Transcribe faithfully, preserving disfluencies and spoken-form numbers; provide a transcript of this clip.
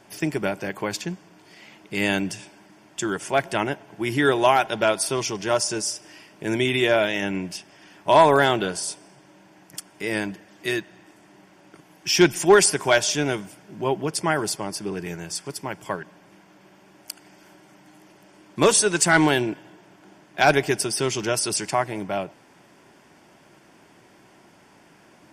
think about that question and to reflect on it. We hear a lot about social justice in the media and all around us. And it should force the question of, well, what's my responsibility in this? What's my part? Most of the time when advocates of social justice are talking about